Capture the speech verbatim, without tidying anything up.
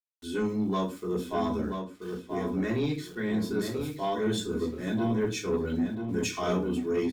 Zoom love for the Father. Love for the Father. We have many experiences of fathers who have abandoned their children, and the child was raised